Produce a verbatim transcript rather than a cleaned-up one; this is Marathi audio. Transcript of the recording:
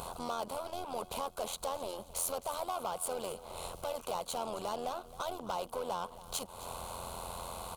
माधवने मोठ्या कष्टाने स्वतःला वाचवले, पण त्याच्या मुलांना आणि बायकोला चित